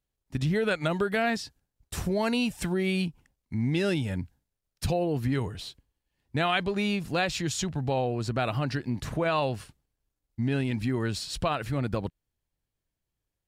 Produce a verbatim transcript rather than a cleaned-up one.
Did you hear that number, guys? twenty-three million total viewers. Now, I believe last year's Super Bowl was about one hundred twelve million viewers. Spot, if you want to double